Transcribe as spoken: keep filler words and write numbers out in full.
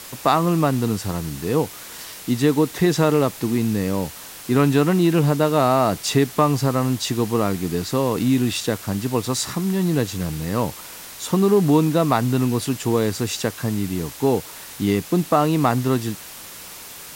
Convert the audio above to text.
빵을 만드는 사람인데요. 이제 곧 퇴사를 앞두고 있네요. 이런저런 일을 하다가 제빵사라는 직업을 알게 돼서 이 일을 시작한 지 벌써 삼 년이나 지났네요. 손으로 뭔가 만드는 것을 좋아해서 시작한 일이었고 예쁜 빵이 만들어질